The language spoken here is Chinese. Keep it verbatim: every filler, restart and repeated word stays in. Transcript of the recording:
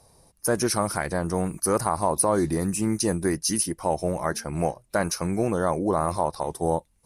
在这场海战中，泽塔号遭遇联军舰队集体炮轰而沉没，但成功的让乌兰号逃脱。